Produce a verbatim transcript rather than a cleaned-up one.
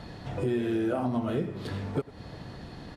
e, anlamayı.